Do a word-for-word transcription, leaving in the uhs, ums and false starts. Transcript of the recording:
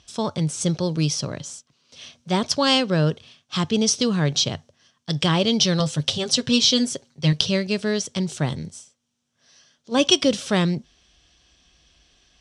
and simple resource. That's why I wrote Happiness Through Hardship, a guide and journal for cancer patients, their caregivers, and friends. Like a good friend,